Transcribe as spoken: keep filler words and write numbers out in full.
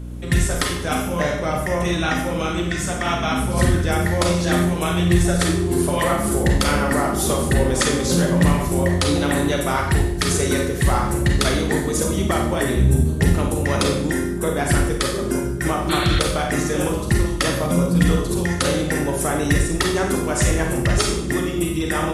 Misa fita fo, ekwa fo, tela fo, mami misa baba fo, soja fo, ija fo, mami misa suku fo, rap fo, man rap soft for me, say me straight on my fo, ina munye back, you say yet the fa, why you work with say you back why you go, come on one go, go be asante pepper, ma ma the baba is the most, never go to loto, and you move Friday, yes, you want to pass any of us, you need the